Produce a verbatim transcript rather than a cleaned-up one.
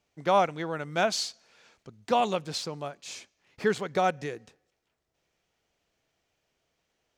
God, and we were in a mess, but God loved us so much. Here's what God did.